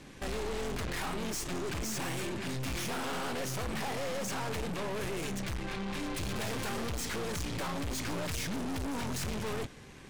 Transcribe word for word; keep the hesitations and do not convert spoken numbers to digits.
Kannst du ich sein, die Kleine vom Häuserli wollt, die Welt ganz kurz, ganz kurz schmusen wollt.